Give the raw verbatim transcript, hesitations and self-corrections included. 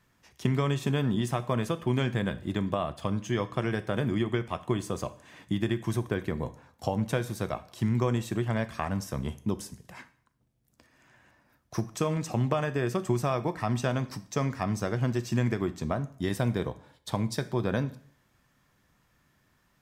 김건희 씨는 이 사건에서 돈을 대는 이른바 전주 역할을 했다는 의혹을 받고 있어서 이들이 구속될 경우 검찰 수사가 김건희 씨로 향할 가능성이 높습니다. 국정 전반에 대해서 조사하고 감시하는 국정감사가 현재 진행되고 있지만 예상대로 정책보다는